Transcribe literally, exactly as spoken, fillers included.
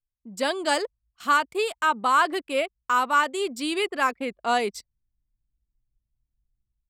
जङ्गल हाथी आ बाघ के आबादी जीवित रखैत अछि।